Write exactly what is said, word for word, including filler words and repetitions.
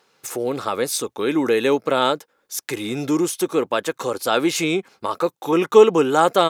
Phone हांवें सकयल उडयले उपरांत स्क्रीन दुरुस्त करपाच्या खर्चाविशीं म्हाका कलकल भरला आतां.